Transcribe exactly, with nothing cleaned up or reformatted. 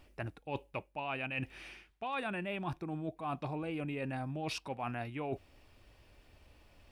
nyt Otto Paajanen. Paajanen ei mahtunut mukaan tuohon Leijonien Moskovan joukkoon.